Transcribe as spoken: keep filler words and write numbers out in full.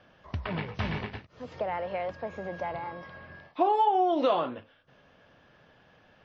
Let's get out of here. This place is a dead end. Hold on!